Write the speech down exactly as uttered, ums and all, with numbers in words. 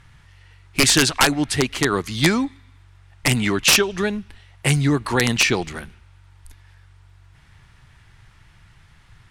He says, I will take care of you and your children and your grandchildren.